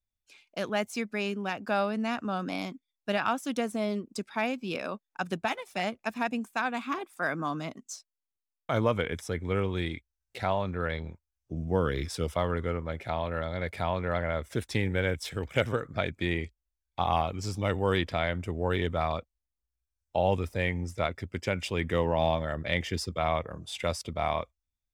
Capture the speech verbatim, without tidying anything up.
It lets your brain let go in that moment, but it also doesn't deprive you of the benefit of having thought ahead for a moment. I love it. It's like literally calendaring worry. So if I were to go to my calendar, I'm going to calendar, I'm going to have fifteen minutes or whatever it might be. Uh, this is my worry time to worry about all the things that could potentially go wrong or I'm anxious about or I'm stressed about.